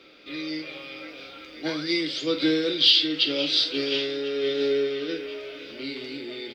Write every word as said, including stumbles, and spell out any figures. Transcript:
حریف و دل شکسته